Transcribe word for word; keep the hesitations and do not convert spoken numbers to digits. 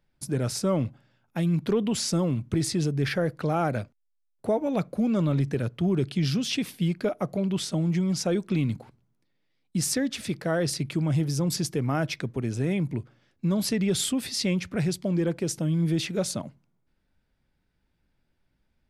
consideração, a introdução precisa deixar clara qual a lacuna na literatura que justifica a condução de um ensaio clínico e certificar-se que uma revisão sistemática, por exemplo, não seria suficiente para responder à questão em investigação.